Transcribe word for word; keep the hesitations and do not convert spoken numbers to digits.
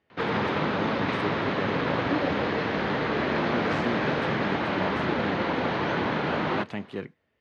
Jag tänker